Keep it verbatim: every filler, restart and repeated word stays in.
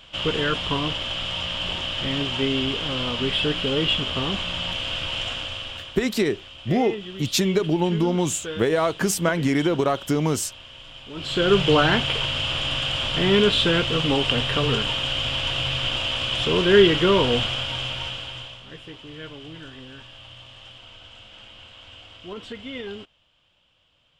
foot air pump and the uh, recirculation pump. Peki bu içinde bulunduğumuz veya kısmen geride bıraktığımız one set of black and a set of multicolored. So there you go. I think we have a winner here. Once again.